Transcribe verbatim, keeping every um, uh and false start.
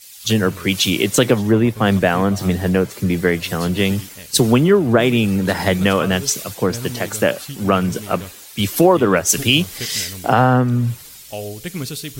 or preachy. It's like a really fine balance. I mean, head notes can be very challenging. So when you're writing the head note, and that's of course the text that runs up before the recipe, um,